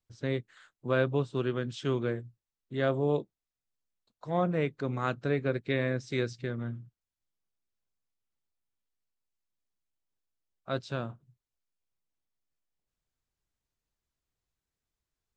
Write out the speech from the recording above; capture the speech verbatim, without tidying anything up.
जैसे वैभव सूर्यवंशी हो गए, या वो कौन है, एक म्हात्रे करके है सीएसके में। अच्छा।